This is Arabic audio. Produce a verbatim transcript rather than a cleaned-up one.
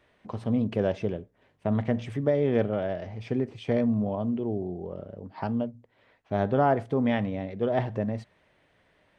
قسمين كده شلل. فما كانش في باقي غير آه، شلة هشام واندرو و- ومحمد. فدول عرفتهم يعني، يعني دول اهدى ناس.